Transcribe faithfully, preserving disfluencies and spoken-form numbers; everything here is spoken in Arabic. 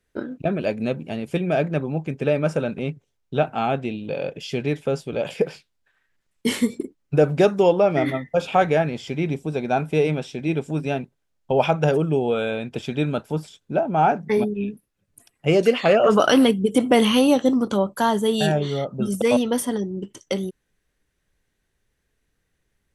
الافلام الاجنبي يعني فيلم اجنبي ممكن تلاقي مثلا ايه، لا عادي ال- الشرير فاز في الاخر. ده بجد والله، ما ما فيهاش حاجه يعني الشرير يفوز يا جدعان، فيها ايه ما الشرير يفوز يعني. هو حد هيقول له آه، انت شرير ما تفوزش؟ لا ما عادي ما. ايوه. هي دي الحياه ما اصلا. بقول لك بتبقى نهاية غير متوقعة، زي ايوه مش بالظبط. زي مثلا بت...